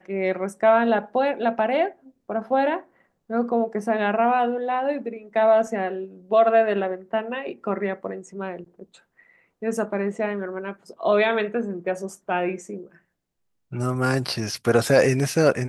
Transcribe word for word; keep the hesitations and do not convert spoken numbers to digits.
que rascaba la, pue- la pared por afuera, luego como que se agarraba de un lado y brincaba hacia el borde de la ventana y corría por encima del techo. Y desaparecía de mi hermana, pues obviamente se sentía asustadísima. No manches, pero o sea, en eso, en,